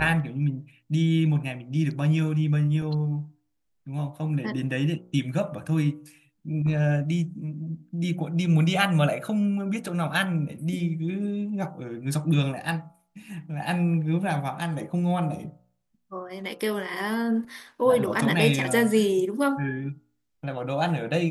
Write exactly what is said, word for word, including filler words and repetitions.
plan kiểu như mình đi một ngày mình đi được bao nhiêu đi bao nhiêu, đúng không? Không để À, đến đấy để tìm gấp bảo thôi, ờ, đi đi cu- đi muốn đi ăn mà lại không biết chỗ nào ăn, lại đi cứ gặp ở dọc đường lại ăn, lại ăn cứ vào vào ăn lại không ngon lại rồi lại kêu là ôi lại đồ bảo ăn chỗ ở đây này chả ra ờ, gì đúng không? ừ, lại bảo đồ ăn ở đây